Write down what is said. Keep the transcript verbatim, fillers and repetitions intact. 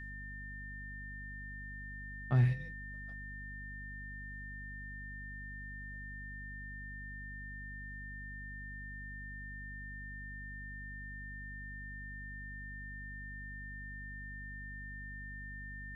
Ôi.